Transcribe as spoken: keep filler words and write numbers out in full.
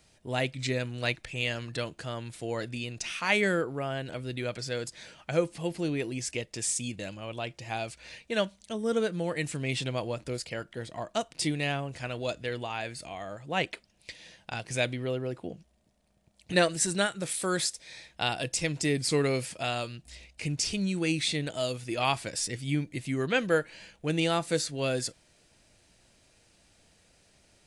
like Jim, like Pam, don't come for the entire run of the new episodes. I hope, hopefully we at least get to see them. I would like to have, you know, a little bit more information about what those characters are up to now and kind of what their lives are like, because uh, that'd be really, really cool. Now, this is not the first uh, attempted sort of um, continuation of The Office. If you if you remember, when The Office was